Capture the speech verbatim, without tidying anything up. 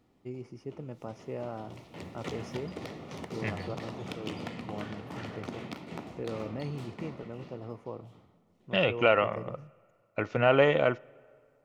De diecisiete me pasé a, a P C, que uh-huh. actualmente estoy con en P C. Pero me es indistinto, me gustan las dos formas. No eh, claro, al final es, al,